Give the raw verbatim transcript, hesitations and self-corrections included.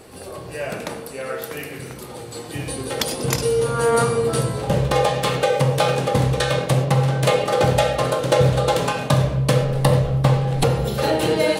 Yeah, yeah, our speakers. Happy